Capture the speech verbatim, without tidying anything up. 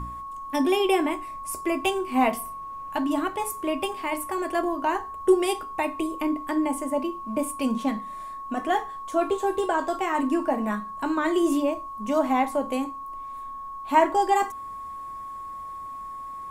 अगले इडियम है splitting hairs. अब यहाँ पे स्प्लिटिंग हेयर्स का मतलब होगा टू मेक पेटी एंड अननेसेसरी डिस्टिंक्शन, मतलब छोटी छोटी बातों पे आर्ग्यू करना। अब मान लीजिए जो हेयर्स होते हैं, हेयर को अगर आप